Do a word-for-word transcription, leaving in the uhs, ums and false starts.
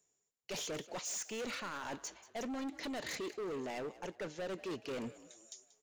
Gellir gwasgu'r had er mwyn cynhyrchu olew ar gyfer y gegin.